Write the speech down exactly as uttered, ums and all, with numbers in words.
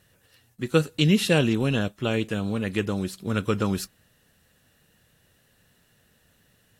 Because initially when I applied and um, when I get done with when I got done with